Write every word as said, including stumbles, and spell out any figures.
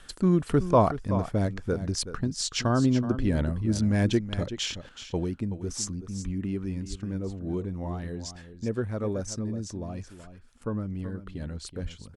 Food for thought in the fact that this Prince Charming of the piano, whose magic touch awakened the sleeping beauty of the instrument of wood and wires, never had a lesson in his life from a mere piano specialist.